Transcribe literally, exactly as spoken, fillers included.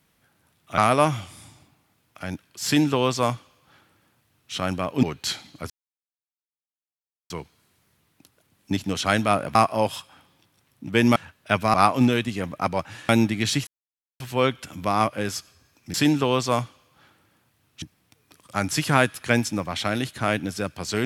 Ein, ein sinnloser, scheinbar Unmut. Also nicht nur scheinbar, er war auch, wenn man, er war unnötig, aber wenn man die Geschichte verfolgt, war es sinnloser, an Sicherheitsgrenzen der Wahrscheinlichkeit eine sehr persönliche